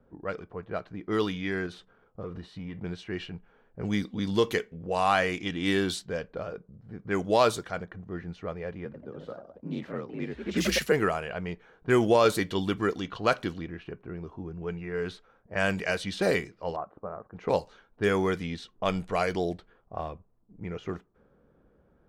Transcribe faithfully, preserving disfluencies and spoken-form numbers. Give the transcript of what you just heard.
rightly pointed out, to the early years of the Xi administration. And we, we look at why it is that uh, th- there was a kind of convergence around the idea that there was a need for a leader. You put your finger on it. I mean, there was a deliberately collective leadership during the Hu and Wen years. And as you say, a lot spun out of control. There were these unbridled, uh, you know, sort of